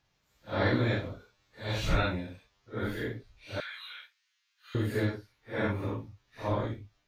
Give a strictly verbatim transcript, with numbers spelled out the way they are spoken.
Dailewch, Cellraniaeth, Ruffydd, Llechwedd, Llwybyr, Cefnrwm, Rhoi,